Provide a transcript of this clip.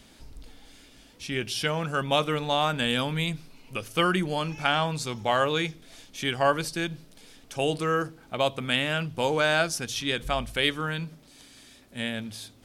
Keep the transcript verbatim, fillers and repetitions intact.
She had shown her mother-in-law, Naomi, the thirty-one pounds of barley she had harvested, told her about the man, Boaz, that she had found favor in, and